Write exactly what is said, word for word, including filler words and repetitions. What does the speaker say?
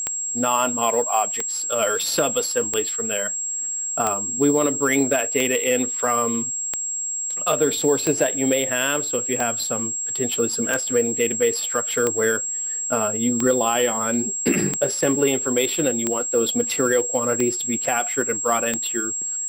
non-modeled objects uh, or sub-assemblies from there. Um, we want to bring that data in from other sources that you may have. So if you have some potentially some estimating database structure where uh, you rely on assembly information and you want those material quantities to be captured and brought into your